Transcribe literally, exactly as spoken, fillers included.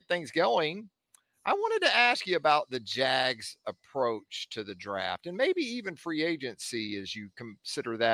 things going, I wanted to ask you about the Jags' approach to the draft and maybe even free agency as you consider that